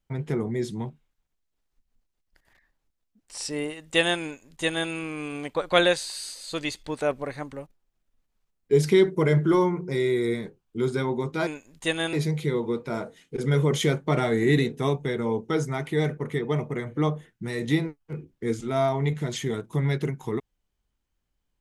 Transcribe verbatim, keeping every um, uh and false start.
lo mismo. Sí, tienen, tienen, ¿cu- ¿cuál es su disputa, por ejemplo? Es que, por ejemplo, eh, los de Bogotá Mm, Tienen, dicen que Bogotá es mejor ciudad para vivir y todo, pero pues nada que ver, porque, bueno, por ejemplo, Medellín es la única ciudad con metro en Colombia.